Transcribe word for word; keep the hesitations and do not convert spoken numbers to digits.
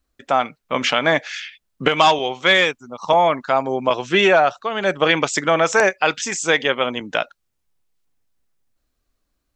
איתן, לא משנה, במה הוא עובד, נכון, כמה הוא מרוויח, כל מיני דברים בסגנון הזה, על בסיס זה גבר נמדד.